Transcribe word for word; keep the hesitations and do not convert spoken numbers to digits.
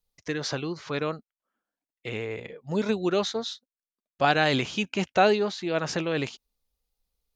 Ministerio de Salud fueron eh, muy rigurosos para elegir qué estadios iban a ser los elegidos.